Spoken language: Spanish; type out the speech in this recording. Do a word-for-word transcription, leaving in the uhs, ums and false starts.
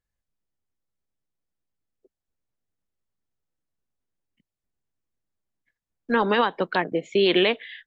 No me va a tocar decirle,